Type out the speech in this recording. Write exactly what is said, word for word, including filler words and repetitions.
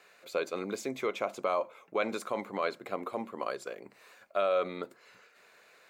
episodes, and I'm listening to your chat about when does compromise become compromising. Um,